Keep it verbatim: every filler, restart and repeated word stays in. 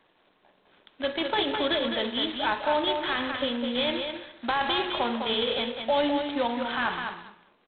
The people included in the list are Tony Tan Keng Yam, Babes Conde, and Oei Tiong Ham.